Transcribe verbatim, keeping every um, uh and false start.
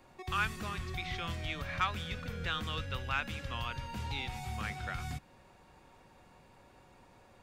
I'm going to be showing you how you can download the Labby mod in Minecraft.